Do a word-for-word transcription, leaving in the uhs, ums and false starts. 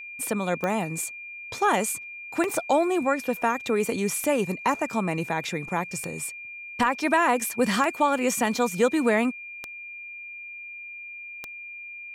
similar brands. Plus, Quince only works with factories that use safe and ethical manufacturing practices. Pack your bags with high-quality essentials you'll be wearing